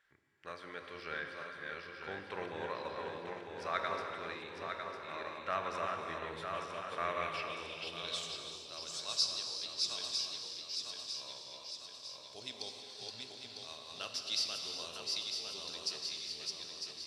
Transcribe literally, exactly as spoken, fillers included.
nazvime to, že kontrolór alebo zákaz, ktorý dáva zápovinnosť, dáva práva dávať vlastne pohybom nad tisíc dolarov, tisíc tridsať